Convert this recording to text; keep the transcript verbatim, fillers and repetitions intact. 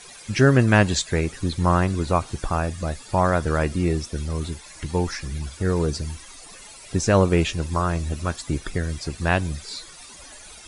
The German magistrate, whose mind was occupied by far other ideas than those of devotion and heroism, this elevation of mind had much the appearance of madness.